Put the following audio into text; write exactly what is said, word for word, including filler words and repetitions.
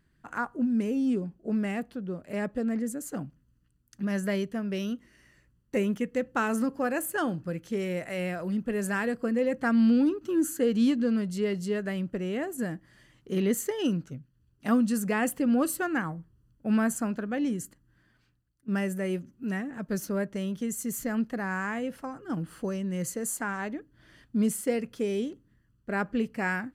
A, o meio, o método é a penalização. Mas daí também tem que ter paz no coração, porque é, o empresário, quando ele está muito inserido no dia a dia da empresa, ele sente. É um desgaste emocional, uma ação trabalhista. Mas daí, né, a pessoa tem que se centrar e falar, não, foi necessário, me cerquei para aplicar